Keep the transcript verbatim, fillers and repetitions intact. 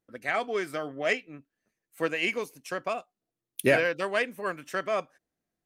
The Cowboys are waiting for the Eagles to trip up. Yeah, they're, they're waiting for them to trip up.